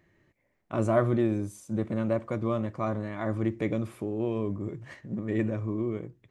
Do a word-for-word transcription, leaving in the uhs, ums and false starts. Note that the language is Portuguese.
As árvores, dependendo da época do ano, é claro, né? Árvore pegando fogo no meio da rua.